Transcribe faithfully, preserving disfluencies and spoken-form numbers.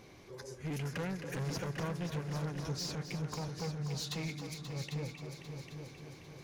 He retired as Attorney General in the second Cooper Ministry that year.